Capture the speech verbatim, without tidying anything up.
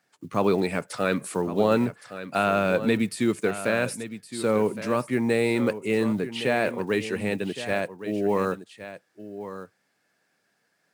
We probably only have time for probably one, time for uh, one. maybe two if they're uh, fast. Maybe two so if they're drop fast. your name so in the chat or raise your hand in the chat or, or